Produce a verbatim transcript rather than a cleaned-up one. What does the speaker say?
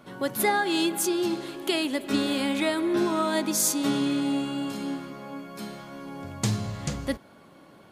我早已经给了别人我的心。